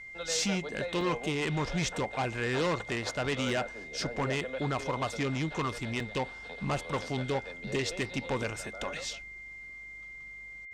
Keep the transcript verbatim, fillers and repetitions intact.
si todo lo que hemos visto alrededor de esta avería supone una formación y un conocimiento más profundo de este tipo de receptores.